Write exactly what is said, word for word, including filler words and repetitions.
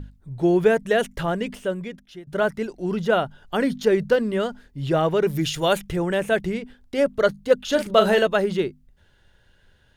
गोव्यातल्या स्थानिक संगीत क्षेत्रातील ऊर्जा आणि चैतन्य यावर विश्वास ठेवण्यासाठी ते प्रत्यक्षच बघायला पाहिजे.